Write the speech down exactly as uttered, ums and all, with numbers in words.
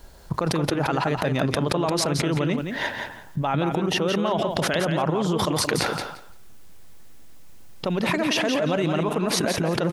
فكرتك بتقولي على حاجه ثانيه يعني. طب بطلع مثلا كيلو بانيه بعمله كله شاورما واحطه في علب مع الرز وخلاص كده. طب ما دي حاجه مش حلوه يا مريم، انا باكل نفس الاكل اهو